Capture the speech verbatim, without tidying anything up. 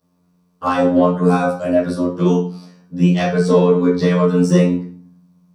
I want to have an episode two, the episode with Jayawardhan Singh.